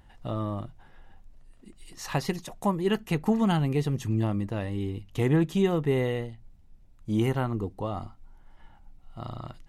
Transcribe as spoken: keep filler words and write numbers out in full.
어, 사실 조금 이렇게 구분하는 게 좀 중요합니다. 이 개별 기업의 이해라는 것과 어,